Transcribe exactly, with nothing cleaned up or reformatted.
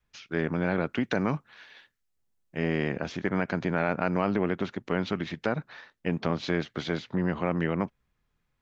de manera gratuita, ¿no? Eh, así tiene una cantidad anual de boletos que pueden solicitar. Entonces, pues es mi mejor amigo, ¿no?